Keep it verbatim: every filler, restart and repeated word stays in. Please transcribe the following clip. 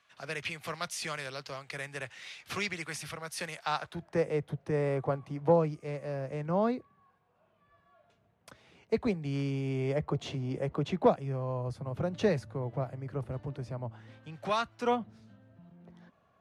avere più informazioni, dall'altro anche rendere fruibili queste informazioni a tutte e tutte quanti voi e, e noi. E quindi eccoci, eccoci qua, io sono Francesco, qua ai microfoni appunto siamo in quattro.